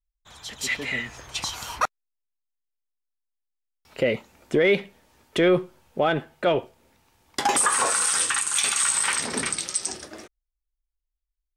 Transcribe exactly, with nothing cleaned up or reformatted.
Chickens. Okay, three, two, one, go.